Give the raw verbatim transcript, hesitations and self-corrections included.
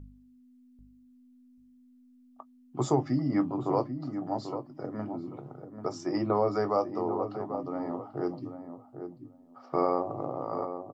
بص هو في بطولات في مصر بتتعمل، بس ايه اللي هو زي بقى الدورات الرمضانية والحاجات دي. ف